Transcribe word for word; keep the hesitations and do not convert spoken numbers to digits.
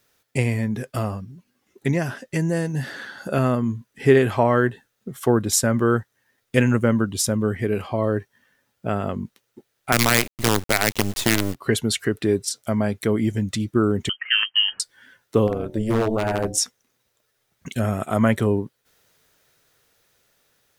And, um, and yeah, and then, um, hit it hard for December, and in November, December, hit it hard. Um, I might go back into Christmas cryptids. I might go even deeper into the, the Yule Lads. Uh, I might go